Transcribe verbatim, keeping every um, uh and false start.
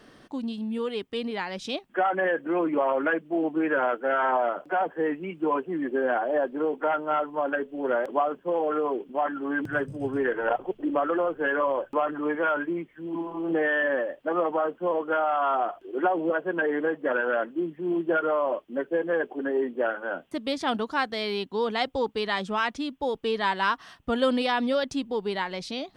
ကူညီမျိုးတွေပေးနေတာလေရှင်ကားနဲ့တို့ရွာလိုက်ပို့ပေးတာကကားဆယ်ကြီးကျော်ရှိပြီခင်ဗျအဲ့ဒါတို့ကားငါးမှလိုက်ပို့တယ်ဘာဆိုလို့ဘာလူလိုက်ပို့ပေးတယ်ခင်ဗျအခုဒီမှာလောလောဆယ်တော့ဘာလူကလီရှူနဲ့တော့ဘာဆိုကလောက်ဝါစနေလေးကြတယ်လီရှူကြတော့နှစ်ဆယ်နဲ့ခုနှစ်ကြာဟဲ့စစ်ပေးဆောင်ဒုက္ခသည်တွေကိုလိုက်ပို့ပေးတာရွာအထိပို့ပေးတာလားဘယ်လိုနေရာမျိုးအထိပို့ပေးတာလဲရှင်